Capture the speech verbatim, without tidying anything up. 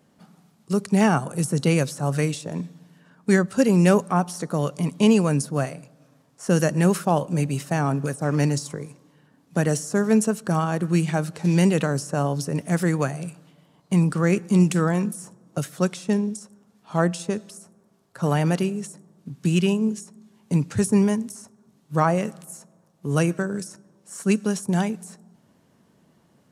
Look, now is the day of salvation. We are putting no obstacle in anyone's way, so that no fault may be found with our ministry. But as servants of God, we have commended ourselves in every way, in great endurance, afflictions, hardships, calamities, beatings, imprisonments, riots, labors, sleepless nights,